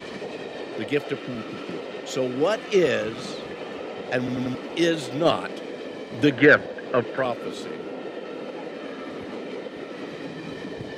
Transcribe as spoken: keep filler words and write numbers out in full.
the gift of prophecy. So what is and is not the gift of prophecy?